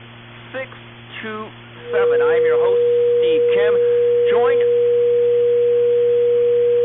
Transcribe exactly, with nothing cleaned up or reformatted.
six two seven. I am your host, Steve Kim. Join